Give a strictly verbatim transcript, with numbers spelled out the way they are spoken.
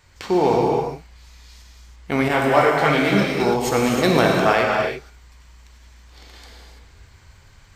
pool, and we have water coming in the pool from the inlet pipe.